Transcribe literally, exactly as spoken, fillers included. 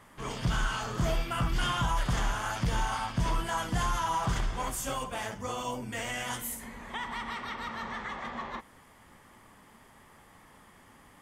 So bad romance.